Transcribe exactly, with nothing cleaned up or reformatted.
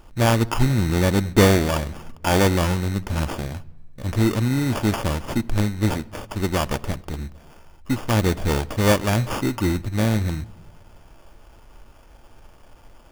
Now the queen led a dull life, all alone in the castle, and to amuse herself she paid visits to the robber captain, who flattered her till at last she agreed to marry him.